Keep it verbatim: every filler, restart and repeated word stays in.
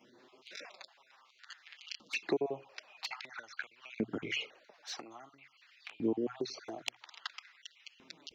Кто не разговариваешь с нами, думай с нами.